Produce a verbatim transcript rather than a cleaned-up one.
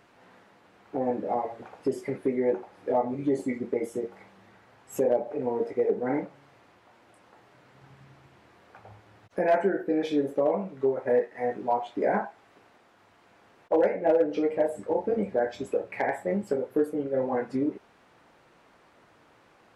and um, just configure it. Um, you just use the basic setup in order to get it running. And after it finishes installing, go ahead and launch the app. Alright, now that EnjoyCast is open, you can actually start casting. So the first thing you're going to want to do